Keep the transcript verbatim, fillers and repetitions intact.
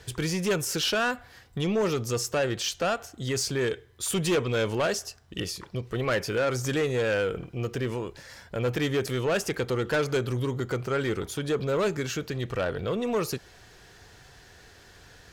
Президент США не может заставить штат, если судебная власть, если, ну, понимаете, да, разделение на три, на три ветви власти, которые каждая друг друга контролирует. Судебная власть говорит, что это неправильно. Он не может...